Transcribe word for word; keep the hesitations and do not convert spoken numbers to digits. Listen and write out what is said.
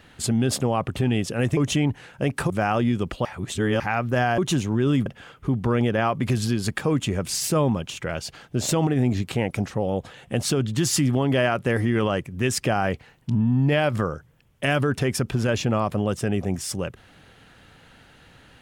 some missed no opportunities. And I think coaching, I think coach value the play. You have that. Coaches really who bring it out because as a coach, you have so much stress. There's so many things you can't control. And so to just see one guy out there who you're like, this guy never, ever takes a possession off and lets anything slip.